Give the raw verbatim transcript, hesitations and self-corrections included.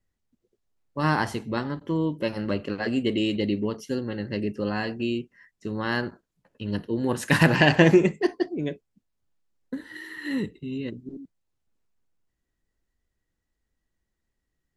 Wah, asik banget tuh. Pengen balik lagi jadi jadi bocil mainin kayak gitu lagi. Cuman ingat umur sekarang. Ingat. Iya.